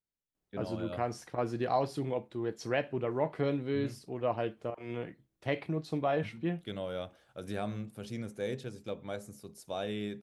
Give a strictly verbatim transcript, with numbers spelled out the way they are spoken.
Also Genau, du ja. kannst quasi dir aussuchen, ob du jetzt Rap oder Rock hören Mhm. willst oder halt dann Techno zum Mhm. Beispiel. Genau, ja. Also die haben verschiedene Stages, ich glaube meistens so zwei